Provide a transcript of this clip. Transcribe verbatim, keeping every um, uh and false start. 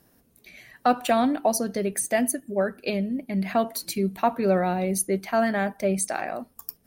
Upjohn also did extensive work in and helped to popularize the Italianate style.